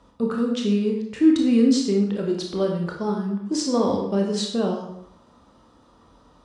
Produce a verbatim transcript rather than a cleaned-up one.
Okochi, true to the instinct of its blood inclined, was lulled by the spell.